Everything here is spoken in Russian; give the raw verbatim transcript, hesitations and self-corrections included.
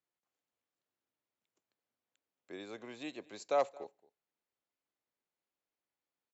перезагрузите приставку